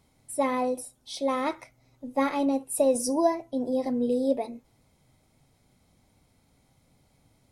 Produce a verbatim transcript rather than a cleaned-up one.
Sals Schlag war eine Zäsur in ihrem Leben.